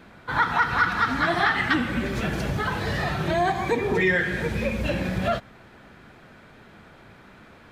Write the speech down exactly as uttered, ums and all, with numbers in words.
Weird.